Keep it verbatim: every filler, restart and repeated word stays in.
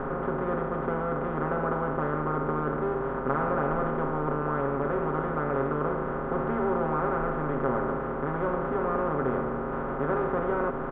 உச்சத்துக்கு செல்வதற்கு இரண்டு மடமை பயன்படுத்துவதற்கு நாங்கள் அனுமதிக்கப் போகிறோமா என்பதை முதலில் நாங்கள் எல்லோரும் புத்திபூர்வமாக நாங்கள் சிந்திக்க வேண்டும். இது மிக முக்கியமான ஒரு விடயம். இதனை சரியான